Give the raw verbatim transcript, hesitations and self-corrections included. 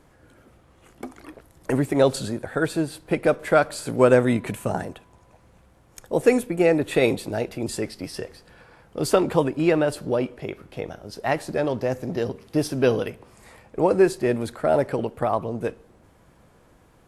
Everything else was either hearses, pickup trucks, or whatever you could find. Well, things began to change in nineteen sixty-six. Well, something called the E M S White Paper came out. It was accidental death and disability. And what this did was chronicle a problem that